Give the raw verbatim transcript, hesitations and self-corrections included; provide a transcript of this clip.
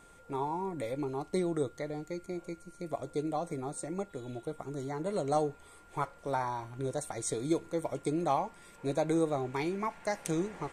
nó để mà nó tiêu được cái cái cái cái cái, cái vỏ trứng đó thì nó sẽ mất được một cái khoảng thời gian rất là lâu, hoặc là người ta phải sử dụng cái vỏ trứng đó, người ta đưa vào máy móc các thứ, hoặc